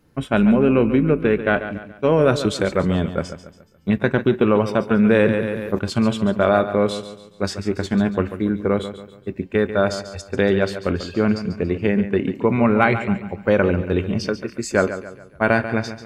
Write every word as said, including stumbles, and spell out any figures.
al módulo biblioteca y todas sus herramientas. En este capítulo vas a aprender lo que son los metadatos, clasificaciones por filtros, etiquetas, estrellas, colecciones inteligentes y cómo Lightroom opera la inteligencia artificial para clasificar